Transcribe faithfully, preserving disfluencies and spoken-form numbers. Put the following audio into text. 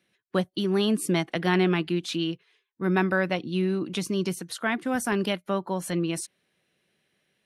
with Elaine Smith, A Gun in My Gucci. Remember that you just need to subscribe to us on Get Vocal. Send me a